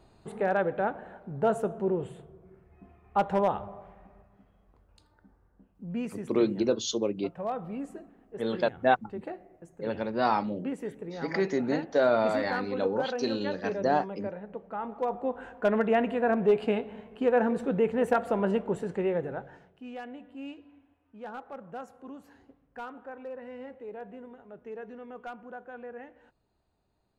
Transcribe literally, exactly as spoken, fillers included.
कह रहा है बेटा दस पुरुष अथवा बीस अथवा बीस ठीक है الغردقة عموما فكرة ان انت يعني لو رحت الغردقة तो काम को आपको कन्वर्ट यानी कि अगर हम देखें कि अगर हम इसको देखने से आप समझने की कोशिश करिएगा जरा कि यानी कि यहाँ पर दस पुरुष काम कर ले रहे हैं तेरह दिन में तेरह दिनों में काम पूरा कर ले रहे हैं